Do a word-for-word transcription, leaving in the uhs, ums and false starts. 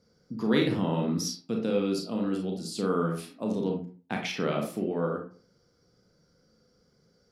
great homes, but those owners will deserve a little extra for